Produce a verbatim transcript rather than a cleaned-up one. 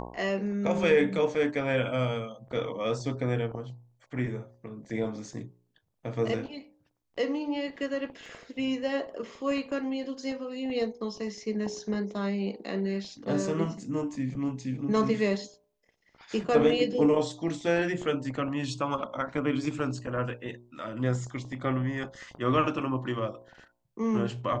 Qual foi, qual foi a cadeira, a, a sua cadeira mais preferida, pronto, digamos assim, a A fazer? minha, a minha cadeira preferida foi Economia do Desenvolvimento. Não sei se ainda se mantém eh, nesta. Essa não, ti- não tive, não tive, não Não tive. tiveste? Economia Também o do. nosso curso era diferente, de economia e gestão, há há cadeiras diferentes, se calhar é- nesse curso de economia, eu agora estou numa privada, mas Hum. há